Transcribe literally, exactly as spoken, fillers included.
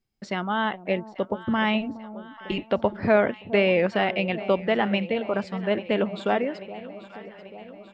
se llama el Top of Mind y Top of Heart, de, o sea, en el top de la mente y el corazón de, de los usuarios.